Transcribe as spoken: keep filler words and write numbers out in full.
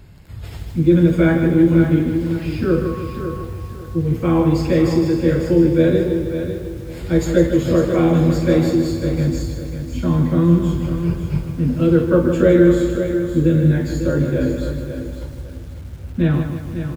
And given the fact that we want to be sure when we file these cases that they are fully vetted, I expect we'll start filing these cases against Sean Combs and other perpetrators within the next thirty days. Now, now.